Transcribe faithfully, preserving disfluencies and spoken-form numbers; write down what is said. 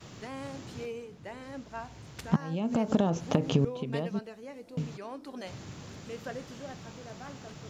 А я как раз таки у тебя...